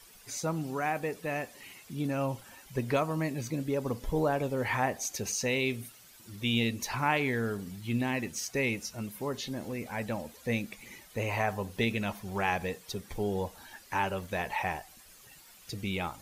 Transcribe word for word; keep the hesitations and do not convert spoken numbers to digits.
some rabbit that, you know, the government is going to be able to pull out of their hats to save the entire United States. Unfortunately, I don't think they have a big enough rabbit to pull out of that hat, to be honest.